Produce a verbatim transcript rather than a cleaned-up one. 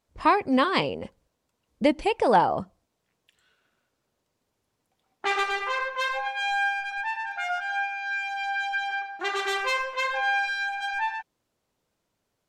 Part nine. The Piccolo.